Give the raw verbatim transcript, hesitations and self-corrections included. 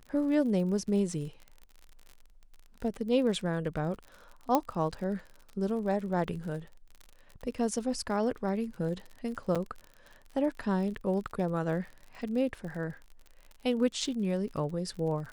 Her real name was Maisie, but the neighbors roundabout all called her Little Red Riding Hood, because of a scarlet riding hood and cloak that her kind old grandmother had made for her, and which she nearly always wore.